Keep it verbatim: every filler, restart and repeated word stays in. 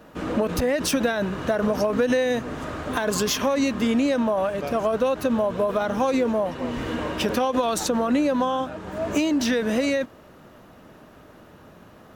متحد شدن در مقابل ارزش‌های دینی ما، اعتقادات ما، باورهای ما، کتاب آسمانی ما. این جبهه